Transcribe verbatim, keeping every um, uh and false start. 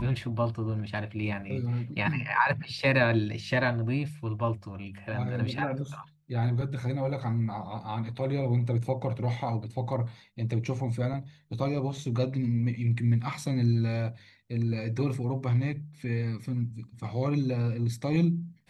بيمشوا ببلطو دول مش عارف ليه يعني. يعني عارف الشارع الشارع النظيف والبلطو والكلام ده، انا ايوه، مش لا عارف بص، بصراحة. يعني بجد خليني اقول لك عن عن ايطاليا. لو انت بتفكر تروحها او بتفكر انت بتشوفهم فعلا، ايطاليا بص بجد م- يمكن من احسن ال- ال- الدول في اوروبا. هناك في في في حوار ال- الستايل.